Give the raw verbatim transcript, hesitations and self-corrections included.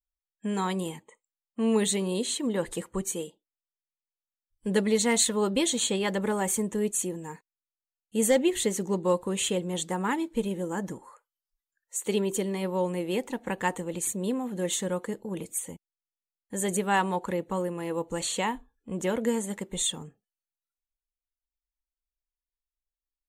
Но нет, мы же не ищем легких путей. До ближайшего убежища я добралась интуитивно и, забившись в глубокую щель между домами, перевела дух. Стремительные волны ветра прокатывались мимо вдоль широкой улицы, задевая мокрые полы моего плаща, дергая за капюшон.